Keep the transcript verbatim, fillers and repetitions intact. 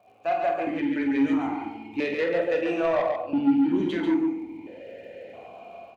tanta emprendedora que hemos tenido luchas